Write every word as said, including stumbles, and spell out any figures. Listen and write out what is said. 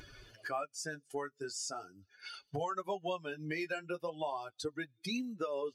God sent forth his Son, born of a woman, made under the law, to redeem those